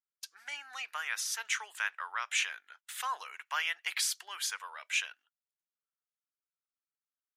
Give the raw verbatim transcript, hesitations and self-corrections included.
mainly by a central vent eruption, followed by an explosive eruption.